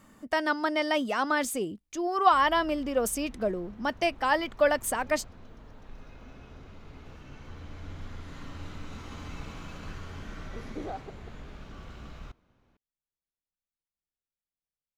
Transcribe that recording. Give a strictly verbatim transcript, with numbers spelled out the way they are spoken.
ಅಂತ ನಮ್ಮನ್ನೆಲ್ಲ ಯಾಮಾರ್ಸಿ ಚೂರೂ ಆರಾಮಿಲ್ದಿರೋ ಸೀಟ್‌ಗಳು ಮತ್ತೆ ಕಾಲಿಟ್ಕೊಳಕ್ ಸಾಕಷ್ಟ್